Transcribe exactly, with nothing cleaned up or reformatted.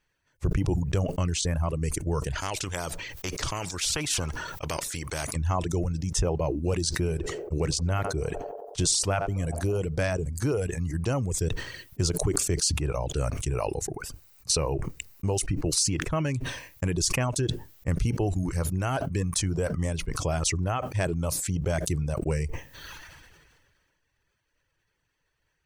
for people who don't understand how to make it work and how to have a conversation about feedback and how to go into detail about what is good and what is not good. Just slapping in a good, a bad, and a good, and you're done with it is a quick fix to get it all done, get it all over with. So most people see it coming and it discount it. And people who have not been to that management class or not had enough feedback given that way,